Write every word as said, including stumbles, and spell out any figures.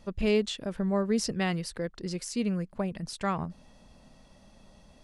A page of her more recent manuscript is exceedingly quaint and strong.